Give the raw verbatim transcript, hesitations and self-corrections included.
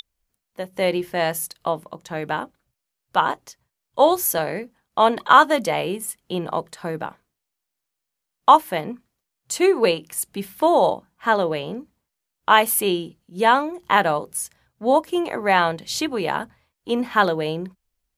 the thirty-first of October, but also on other days in October. Often, two weeks before Halloween, I see young adults walking around Shibuya in Halloween